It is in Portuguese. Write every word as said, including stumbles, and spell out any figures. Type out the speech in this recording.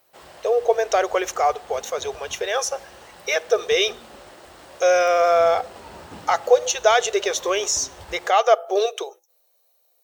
Então o comentário qualificado pode fazer alguma diferença e também uh, a quantidade de questões de cada ponto